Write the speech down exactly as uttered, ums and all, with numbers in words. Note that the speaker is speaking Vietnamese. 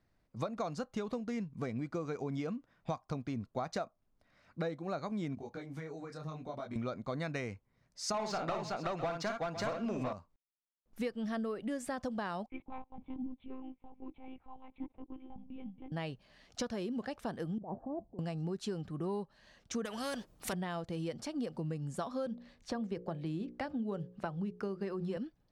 Vẫn còn rất thiếu thông tin về nguy cơ gây ô nhiễm hoặc thông tin quá chậm. Đây cũng là góc nhìn của kênh vê o vê Giao thông qua bài bình luận có nhan đề Sau rạng đông, rạng đông quan trắc, quan trắc vẫn mù mờ. Việc Hà Nội đưa ra thông báo này cho thấy một cách phản ứng đã khớp của ngành môi trường thủ đô, chủ động hơn, phần nào thể hiện trách nhiệm của mình rõ hơn trong việc quản lý các nguồn và nguy cơ gây ô nhiễm.